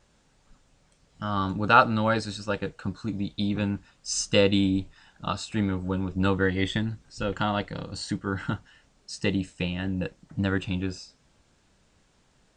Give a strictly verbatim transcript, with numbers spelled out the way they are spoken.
Um, without noise, it's just like a completely even, steady uh, stream of wind with no variation. So kind of like a, a super steady fan that never changes.